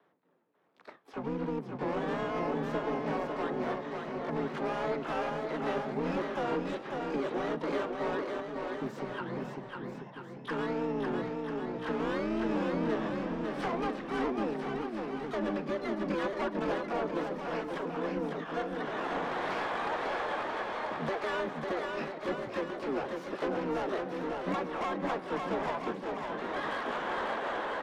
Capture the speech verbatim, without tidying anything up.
So we leave the border in Southern California, and we fly across, and as we approach the Atlanta airport, we see green, green, so much green. And then we get into the airport, and we're like, oh, this is great, so green. The air is just takes to us, and we love it. My contacts are so happy.